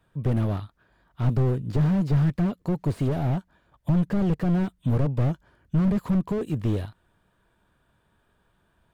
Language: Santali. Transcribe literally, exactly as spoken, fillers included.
ᱵᱮᱱᱟᱣᱟ᱾ ᱟᱫᱚ ᱡᱟᱦᱟᱸᱭ ᱡᱟᱦᱟᱸᱴᱟᱜ ᱠᱚ ᱠᱩᱥᱤᱭᱟᱜᱼᱟ ᱚᱱᱠᱟ ᱞᱮᱠᱟᱱᱟᱜ ᱢᱚᱨᱚᱵᱵᱟ ᱱᱚᱰᱮ ᱠᱷᱚᱱ ᱠᱚ ᱤᱫᱤᱭᱟ᱾